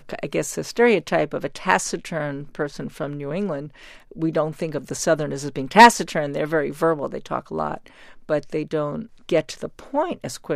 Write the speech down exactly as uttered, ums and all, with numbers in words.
I guess, a stereotype of a taciturn person from New England. We don't think of the Southerners as being taciturn. They're very verbal. They talk a lot, but they don't get to the point as quickly